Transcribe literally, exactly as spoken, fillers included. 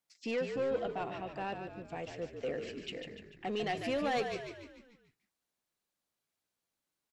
fearful about how God will provide for their future. I mean, I feel like